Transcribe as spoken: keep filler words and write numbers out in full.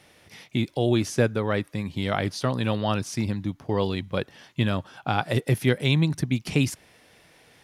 He always said the right thing here. I certainly don't want to see him do poorly, but you know, uh, if you're aiming to be Case